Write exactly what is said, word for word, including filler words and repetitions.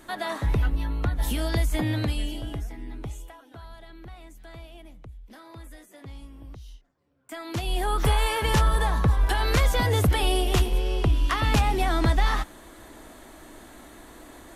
You listen to me. No one's listening. Tell me who gave you the permission to speak. I am your mother.